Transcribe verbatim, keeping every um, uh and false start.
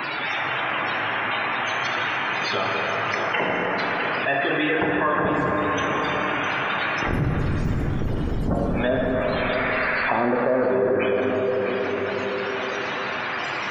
So that's going to be it for part one. And then on the